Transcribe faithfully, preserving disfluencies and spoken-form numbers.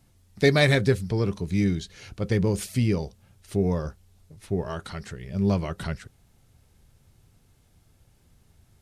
They might have different political views, but they both feel for for our country and love our country.